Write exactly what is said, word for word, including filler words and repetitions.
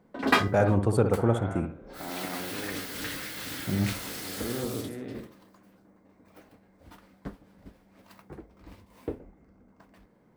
انت قاعد منتظر ده كله عشان تيجي.